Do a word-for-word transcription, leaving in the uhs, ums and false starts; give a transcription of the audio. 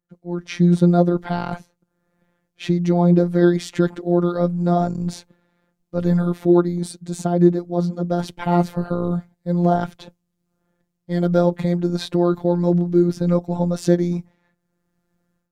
or choose another path. She joined a very strict order of nuns, but in her forties decided it wasn't the best path for her and left. Annabelle came to the StoryCorps mobile booth in Oklahoma City